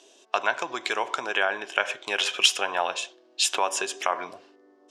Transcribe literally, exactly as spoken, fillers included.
Однако блокировка на реальный трафик не распространялась. Ситуация исправлена.